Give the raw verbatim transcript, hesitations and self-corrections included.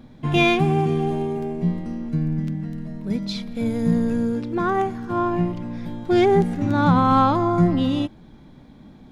again, which filled my heart with longing.